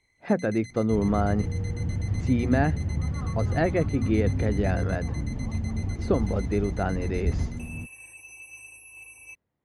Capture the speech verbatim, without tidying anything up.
Hetedik tanulmány. Címe: Az egekig ér kegyelmed. Szombat délutáni rész.